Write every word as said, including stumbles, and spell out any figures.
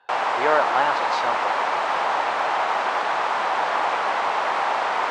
We are at last at something.